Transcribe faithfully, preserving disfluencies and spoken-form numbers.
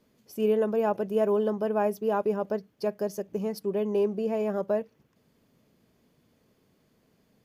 Serial number यहाँ पर दिया, रोल नंबर वाइज भी आप यहाँ पर चेक कर सकते हैं, स्टूडेंट नेम भी है यहाँ पर।